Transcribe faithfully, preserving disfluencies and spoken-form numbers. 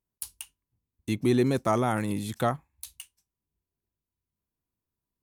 ìpele mẹ́ta láàrin èjìká,